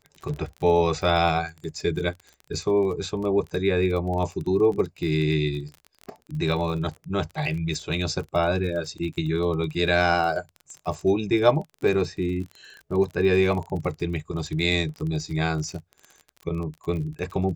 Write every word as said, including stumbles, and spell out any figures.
con tu esposa, etcétera. Eso, eso me gustaría, digamos, a futuro porque, digamos, no, no está en mis sueños ser padre, así que yo lo quiera a full, digamos, pero sí me gustaría, digamos, compartir mis conocimientos, mi enseñanza. Con, con- es como un